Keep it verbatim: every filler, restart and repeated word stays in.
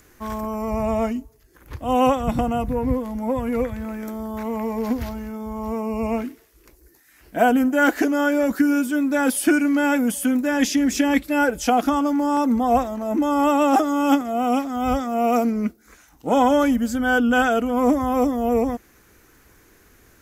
Ay, ah Anadolu'm oy oy oy oy oy. Elinde kına yok, yüzünde sürme, üstünde şimşekler çakalım aman aman. Oy bizim eller oy.